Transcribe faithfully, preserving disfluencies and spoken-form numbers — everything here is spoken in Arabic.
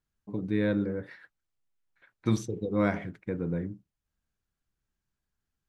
دي هي اللي تبسط الواحد كده دايما.